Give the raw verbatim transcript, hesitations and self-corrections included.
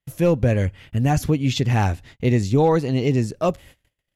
feel better, and that's what you should have. It is yours, and it is up